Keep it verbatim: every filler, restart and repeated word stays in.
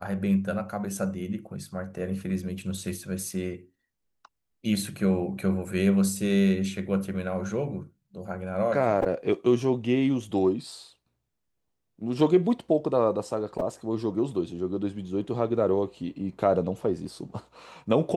arrebentando a cabeça dele com esse martelo. Infelizmente, não sei se vai ser isso que eu, que eu vou ver. Você chegou a terminar o jogo do Ragnarok? Cara, eu, eu joguei os dois. Eu joguei muito pouco da, da saga clássica, mas eu joguei os dois. Eu joguei o dois mil e dezoito e o Ragnarok. E, cara, não faz isso. Não